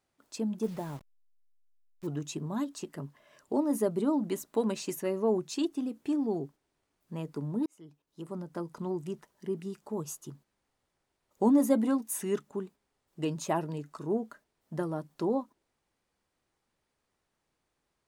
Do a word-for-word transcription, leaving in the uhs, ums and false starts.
чем Дедал. Будучи мальчиком, он изобрел без помощи своего учителя пилу. На эту мысль его натолкнул вид рыбьей кости. Он изобрел циркуль, гончарный круг, долото.